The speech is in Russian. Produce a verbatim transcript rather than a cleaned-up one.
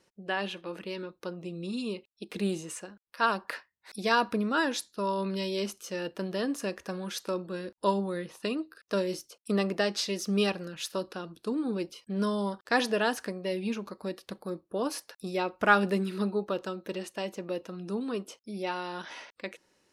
даже во время пандемии и кризиса. Как? Я понимаю, что у меня есть тенденция к тому, чтобы overthink, то есть иногда чрезмерно что-то обдумывать, но каждый раз, когда я вижу какой-то такой пост, я правда не могу потом перестать об этом думать, я как-то